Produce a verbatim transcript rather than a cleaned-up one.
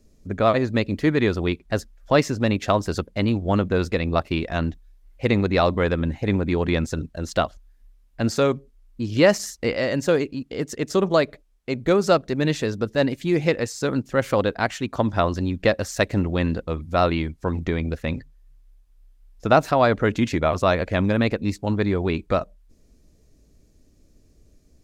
the guy who's making two videos a week has twice as many chances of any one of those getting lucky and hitting with the algorithm and hitting with the audience and, and stuff. And so, yes, and so it, it's it's sort of like it goes up, diminishes, but then if you hit a certain threshold, it actually compounds and you get a second wind of value from doing the thing. So that's how I approached YouTube. I was like, okay, I'm going to make at least one video a week, but